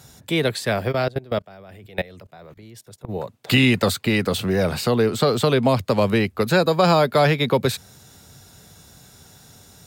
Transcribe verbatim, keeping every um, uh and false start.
Kiitoksia. Hyvää syntymäpäivää, hikinen iltapäivä, viisitoista vuotta. Kiitos, kiitos vielä. Se oli, se, se oli mahtava viikko. Sieltä on vähän aikaa hikikopissa